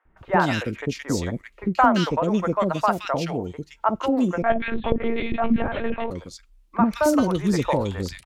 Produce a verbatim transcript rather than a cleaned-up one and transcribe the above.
Chiara percezione che tanto qualunque cosa faccia o voti ha comunque nel senso di cambiare le cose. Ma fanno così le cose